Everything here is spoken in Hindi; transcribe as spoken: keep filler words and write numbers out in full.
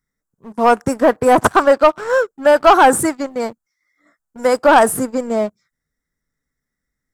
बहुत ही घटिया था। मेरे को मेरे को हंसी भी नहीं है। मेरे को हंसी भी नहीं है।